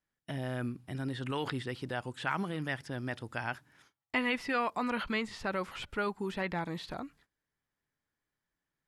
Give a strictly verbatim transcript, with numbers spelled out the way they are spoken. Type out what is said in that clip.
Um, en dan is het logisch dat je daar ook samen in werkt uh, met elkaar. En heeft u al andere gemeentes daarover gesproken, hoe zij daarin staan?